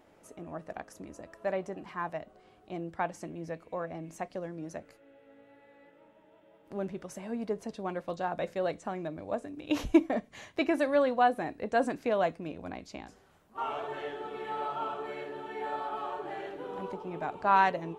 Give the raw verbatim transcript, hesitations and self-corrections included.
in Orthodox music, that I didn't have it in Protestant music or in secular music. When people say, oh, you did such a wonderful job, I feel like telling them it wasn't me, because it really wasn't. It doesn't feel like me when I chant. Alleluia, alleluia, alleluia. I'm thinking about God and